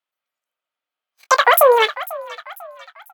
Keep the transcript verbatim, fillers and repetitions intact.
Это очень мило.